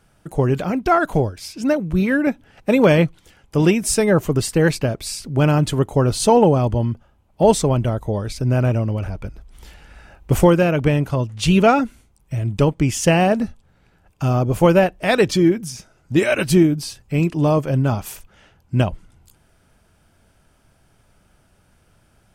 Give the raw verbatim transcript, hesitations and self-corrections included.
recorded on Dark Horse. Isn't that weird? Anyway, the lead singer for the Stairsteps went on to record a solo album also on Dark Horse, and then I don't know what happened. Before that, a band called Jiva and Don't Be Sad. Uh, before that, Attitudes. The Attitudes. Ain't Love Enough. No.